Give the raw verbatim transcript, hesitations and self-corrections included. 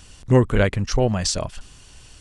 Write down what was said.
nor could I control myself.